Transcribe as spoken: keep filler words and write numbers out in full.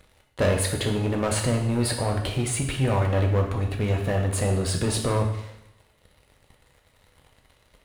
Thanks for tuning in to Mustang News on K C P R ninety-one point three F M in San Luis Obispo.